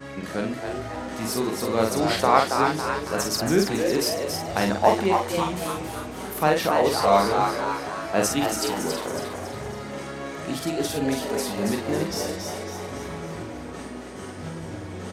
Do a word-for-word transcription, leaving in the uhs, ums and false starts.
können, die so, sogar so stark sind, dass es möglich ist, eine objektiv falsche Aussage als richtig zu beurteilen. Wichtig ist für mich, dass du hier mitnimmst,